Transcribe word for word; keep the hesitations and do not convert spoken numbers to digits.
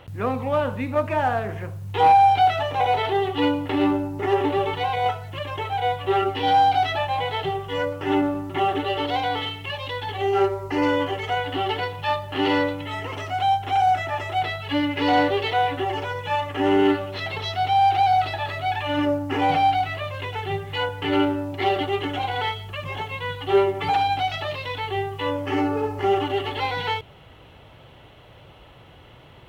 L'angoisse du bocage.